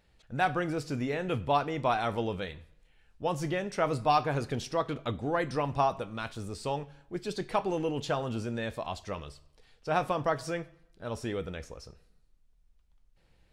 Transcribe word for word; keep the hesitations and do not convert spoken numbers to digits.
And that brings us to the end of Bite Me by Avril Lavigne. Once again, Travis Barker has constructed a great drum part that matches the song, with just a couple of little challenges in there for us drummers. So have fun practicing, and I'll see you at the next lesson.